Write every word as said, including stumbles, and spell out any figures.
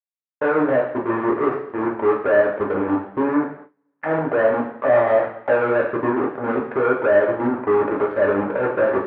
All you have to do is to go back to the loop view, and then uh, all you have to do is make sure that you go to the settings of that